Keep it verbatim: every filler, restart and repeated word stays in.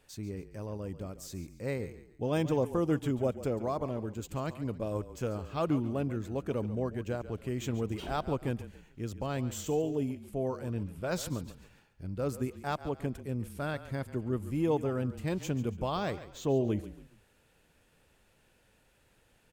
C A L L A dot C A. Well, Angela, further to what uh, Rob and I were just talking about, uh, how do lenders look at a mortgage application where the applicant is buying solely for an investment? And does the applicant, in fact, have to reveal their intention to buy solely